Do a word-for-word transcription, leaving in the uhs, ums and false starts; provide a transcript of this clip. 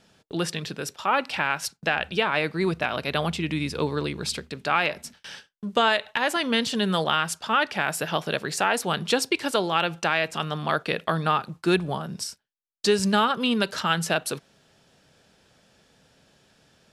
listening to this podcast that, yeah, I agree with that. Like, I don't want you to do these overly restrictive diets. But as I mentioned in the last podcast, the Health at Every Size one, just because a lot of diets on the market are not good ones does not mean the concepts of